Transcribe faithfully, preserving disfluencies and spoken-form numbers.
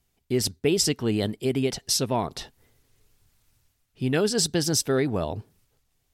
is basically an idiot savant. He knows his business very well,